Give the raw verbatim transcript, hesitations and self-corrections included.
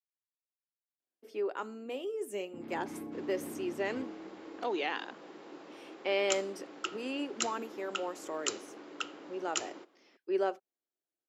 A few amazing guests this season. Oh, yeah. And we want to hear more stories. We love it. We love